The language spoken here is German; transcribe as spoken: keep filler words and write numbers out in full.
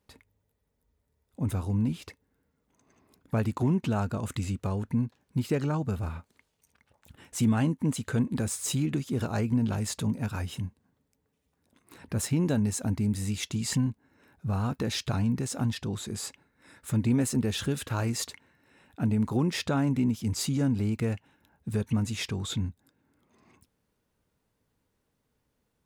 Und warum nicht? Weil die Grundlage, auf die sie bauten, nicht der Glaube war. Sie meinten, sie könnten das Ziel durch ihre eigenen Leistungen erreichen. Das Hindernis, an dem sie sich stießen, war der Stein des Anstoßes, von dem es in der Schrift heißt: An dem Grundstein, den ich in Zion lege, wird man sich stoßen.